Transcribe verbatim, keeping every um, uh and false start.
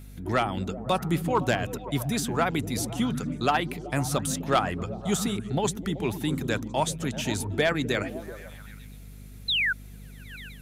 ground. But before that, if this rabbit is cute, like and subscribe. You see, most people think that ostriches bury their